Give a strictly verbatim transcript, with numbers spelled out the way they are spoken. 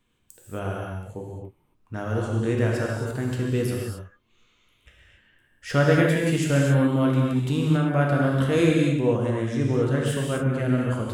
و خب نود خورده درصد گفتن که بذارن. شاید اگر توی کشور نرمالی بودیم من بعد الان خیلی با انرژی بالاتر صحبت می‌کردم به خاطر